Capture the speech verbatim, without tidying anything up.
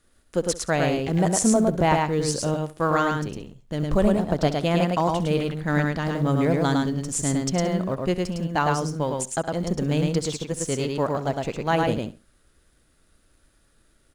Footscray, I met some of the backers of Ferranti, then putting up a gigantic alternating current dynamo near London to send ten or fifteen thousand volts up into the main district of the city for electric lighting.